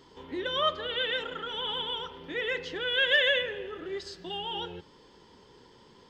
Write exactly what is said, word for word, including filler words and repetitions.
La terra e il cielo risponde.